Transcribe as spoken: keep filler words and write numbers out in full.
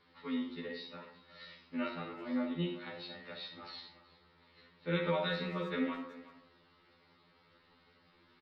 雰囲気でした。皆さんのお祈りに感謝いたします。それと私にとっても